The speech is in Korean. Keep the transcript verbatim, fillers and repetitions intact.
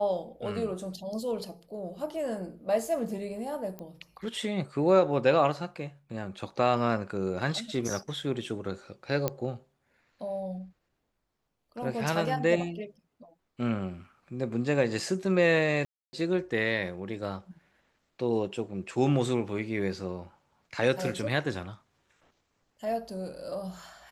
어, 어디로 음. 좀 장소를 잡고 하기는 말씀을 드리긴 해야 될 것 같아. 그렇지. 그거야 뭐 내가 알아서 할게. 그냥 적당한 그 한식집이나 알겠어. 코스 요리 쪽으로 해- 해갖고 어, 그럼 그렇게 그건 자기한테 하는데, 맡길게. 어. 음. 근데 문제가 이제 스드메 찍을 때 우리가 또 조금 좋은 모습을 보이기 위해서 다이어트를 좀 다이어트? 해야 되잖아. 다이어트, 어,